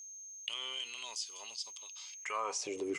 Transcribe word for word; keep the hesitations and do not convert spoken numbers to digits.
Ouais, ouais, non, non, c'est vraiment sympa. Tu vois, si je devais